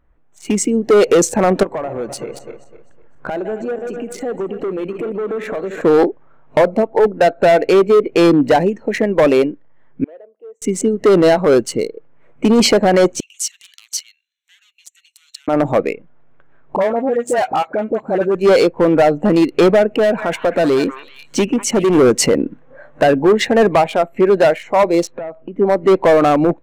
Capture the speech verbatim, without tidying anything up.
সিসিইউতে স্থানান্তর করা হয়েছে। খালেদা জিয়ার চিকিৎসায় গঠিত মেডিকেল বোর্ডের সদস্য অধ্যাপক doctor AZ M Zahid Hossain বলেন, ম্যাডামকে সিসিইউতে নেওয়া হয়েছে, তিনি সেখানে চিকিৎসাধীন আছেন, পরে বিস্তারিত জানানো হবে। করোনা ভাইরাসে আক্রান্ত খালেদা জিয়া এখন রাজধানীর এবার কেয়ার হাসপাতালে চিকিৎসাধীন রয়েছেন। তার গুলশানের বাসা ফিরোজা সব স্টাফ ইতিমধ্যে করোনা মুক্ত।